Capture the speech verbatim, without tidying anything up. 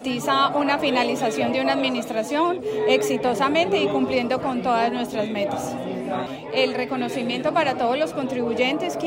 Una finalización de una administración exitosamente y cumpliendo con todas nuestras metas. El reconocimiento para todos los contribuyentes.